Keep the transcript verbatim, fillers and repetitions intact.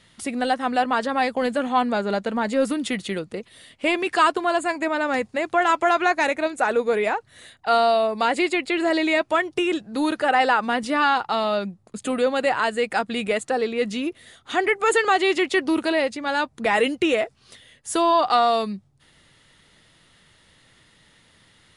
सिग्नलला थांबल्यावर माझ्या मागे कोणी जर हॉर्न वाजवला तर माझी अजून चिडचिड होते. हे मी का तुम्हाला सांगते मला माहित नाही, पण आपण आपला कार्यक्रम चालू करूया. माझी चिडचिड झालेली आहे, पण ती दूर करायला माझ्या स्टुडिओमध्ये आज एक आपली गेस्ट आलेली आहे जी हंड्रेड पर्सेंट माझी चिडचिड दूर करेल याची मला गॅरंटी आहे. सो